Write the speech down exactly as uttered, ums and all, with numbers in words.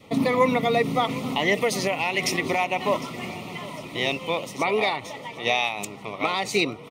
Master Worm, naka-live pa. Ayan po si Sir Alex Librada po. Ayan po. Si Mangga. Ayan. Maasim.